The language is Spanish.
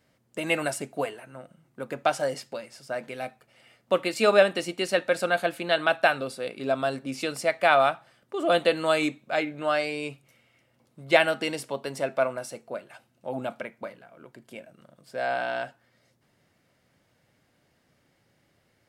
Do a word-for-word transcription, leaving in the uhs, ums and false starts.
tener una secuela, ¿no? Lo que pasa después, o sea, que la... Porque sí, obviamente, si tienes el personaje al final matándose y la maldición se acaba, pues obviamente no hay, hay, no hay... Ya no tienes potencial para una secuela, o una precuela, o lo que quieran, ¿no? O sea...